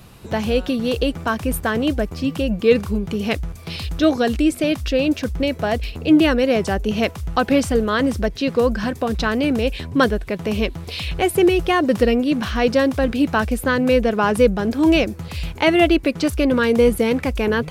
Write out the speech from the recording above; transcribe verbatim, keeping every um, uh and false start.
होता है कि ये एक पाकिस्तानी बच्ची के गिर्द घूमती है जो गलती से ट्रेन छूटने पर इंडिया में रह जाती है और फिर सलमान इस बच्ची को घर पहुंचाने में मदद करते हैं। ऐसे में क्या बजरंगी भाईजान पर भी पाकिस्तान में दरवाजे बंद होंगे? एवरेडी पिक्चर्स के नुमाइंदे जैन का कहना था